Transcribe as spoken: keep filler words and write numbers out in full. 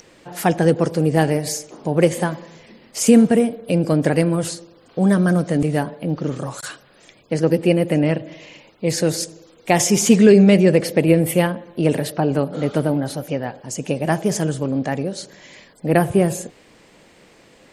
falta de oportunidades, pobreza, siempre encontraremos una mano tendida en Cruz Roja. Es lo que tiene tener esos casi siglo y medio de experiencia y el respaldo de toda una sociedad. Así que gracias a los voluntarios, gracias